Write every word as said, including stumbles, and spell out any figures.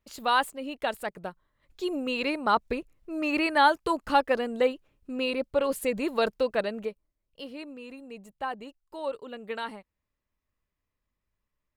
ਵਿਸ਼ਵਾਸ ਨਹੀਂ ਕਰ ਸਕਦਾ ਕੀ ਮੇਰੇ ਮਾਪੇ ਮੇਰੇ ਨਾਲ ਧੋਖਾ ਕਰਨ ਲਈ ਮੇਰੇ ਭਰੋਸੇ ਦੀ ਵਰਤੋਂ ਕਰਨਗੇ। ਇਹ ਮੇਰੀ ਨਿੱਜਤਾ ਦੀ ਘੋਰ ਉਲੰਘਣਾ ਹੈ।